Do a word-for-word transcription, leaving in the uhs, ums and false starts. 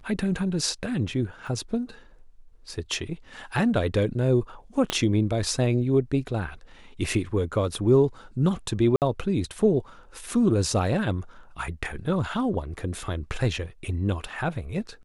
"I don't understand you, husband," said she, "and I don't know what you mean by saying you would be glad, if it were God's will not to be well pleased, for, fool as I am, I don't know how one can find pleasure in not having it."